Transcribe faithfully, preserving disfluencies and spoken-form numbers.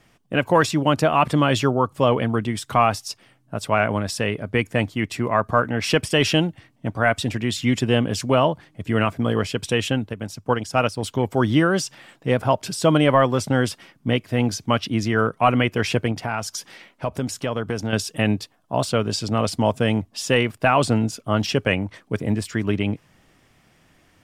And of course, you want to optimize your workflow and reduce costs. That's why I want to say a big thank you to our partner, ShipStation, and perhaps introduce you to them as well. If you are not familiar with ShipStation, they've been supporting Side Hustle School for years. They have helped so many of our listeners make things much easier, automate their shipping tasks, help them scale their business, and also, this is not a small thing, save thousands on shipping with industry-leading